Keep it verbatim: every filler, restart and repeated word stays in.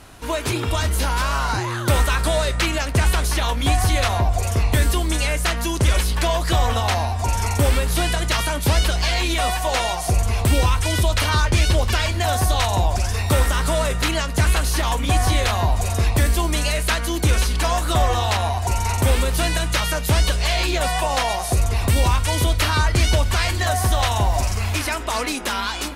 未进棺材，五十块的槟榔加上小米酒，原住民的山猪就是狗狗咯。我们村长脚上穿着 Air Force， 我阿公说他猎过 dinosaur。五十块的槟榔加上小米酒，原住民的山猪就是狗狗咯。我们村长脚上穿着 Air Force， 我阿公说他猎过 dinosaur。一箱保利达。